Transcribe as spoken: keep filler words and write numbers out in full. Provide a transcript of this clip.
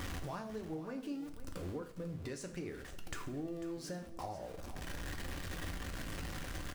While they were winking, the workmen disappeared, tools and all.